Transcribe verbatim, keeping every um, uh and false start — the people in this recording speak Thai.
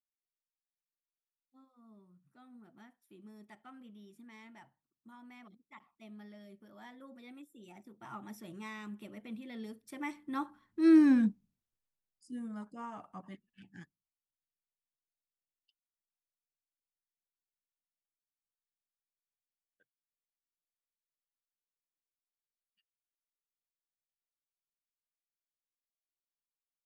โอ้กล้องแบบว่าฝีมือแต่กล้องดีๆใช่ไหมแบบพ่อแม่บอกให้จัดเต็มมาเลยเผื่อว่ารูปมันจะไม่เสียถูกปะออกมาสวยงามเก็บไว้เป็นที่ระลึกใช่ไหมเนาะอืมซึ่งแล้วก็เอาไปอ่ะ